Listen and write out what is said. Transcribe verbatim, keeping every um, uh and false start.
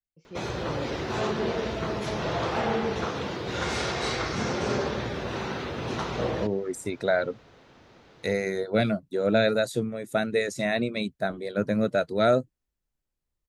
Cierto. Uy, sí, claro. Eh, bueno, yo la verdad soy muy fan de ese anime y también lo tengo tatuado.